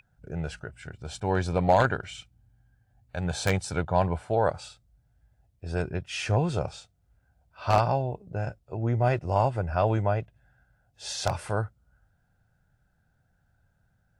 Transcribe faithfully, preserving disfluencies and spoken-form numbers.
in the scriptures, the stories of the martyrs and the saints that have gone before us, is that it shows us how that we might love and how we might suffer